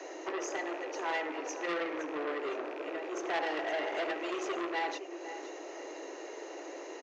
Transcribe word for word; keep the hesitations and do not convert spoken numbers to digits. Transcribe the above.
percent of the time it's very rewarding. You know, he's got a, a, an amazing imagination.